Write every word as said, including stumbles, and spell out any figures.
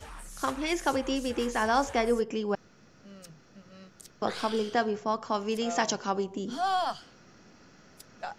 Complaints committee meetings are now scheduled weekly when mm, mm-hmm. were completed before convening uh, such a committee. Uh,